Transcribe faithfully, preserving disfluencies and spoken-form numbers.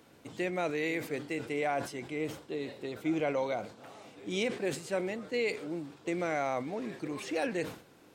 El sistema de F T T H, que es este, fibra al hogar. Y es precisamente un tema muy crucial de